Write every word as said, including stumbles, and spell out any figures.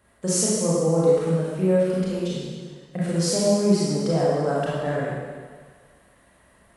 The sick were avoided from the fear of contagion, and for the same reason the dead were left unburied.